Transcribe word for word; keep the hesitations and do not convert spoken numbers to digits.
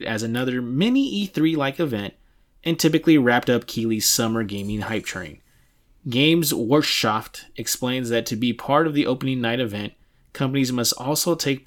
as another mini E three-like event and typically wrapped up Keighley's summer gaming hype train. Games Workshop explains that to be part of the opening night event, companies must also take